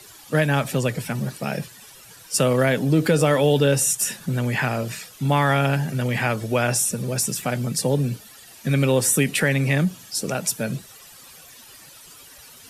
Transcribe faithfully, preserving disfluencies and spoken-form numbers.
right now it feels like a family of five. So, right, Luca's our oldest, and then we have Mara, and then we have Wes, and Wes is five months old and in the middle of sleep training him. So that's been